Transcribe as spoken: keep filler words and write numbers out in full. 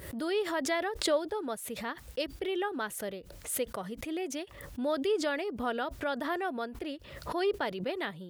ଦୁଇ ହଜାର ଚଉଦ ମସିହା ଏପ୍ରିଲ ମାସରେ ସେ କହିଥିଲେ ଯେ ମୋଦି ଜଣେ ଭଲ ପ୍ରଧାନମନ୍ତ୍ରୀ ହୋଇପାରିବେ ନାହିଁ ।